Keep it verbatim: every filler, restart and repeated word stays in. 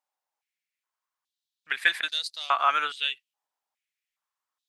بالفلفل ده يا اسطى اعمله ازاي؟